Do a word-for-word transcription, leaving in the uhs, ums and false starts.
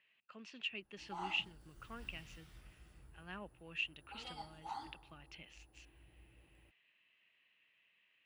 Concentrate the solution of maconic acid, allow a portion to crystallize and apply tests.